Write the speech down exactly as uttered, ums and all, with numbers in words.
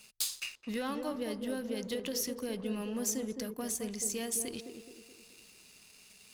Viwango vya jua vya joto siku ya Jumamosi vitakuwa selisiasi